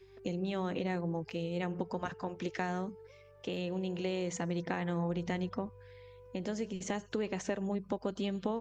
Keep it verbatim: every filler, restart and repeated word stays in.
El mío era como que era un poco más complicado que un inglés americano o británico. Entonces quizás tuve que hacer muy poco tiempo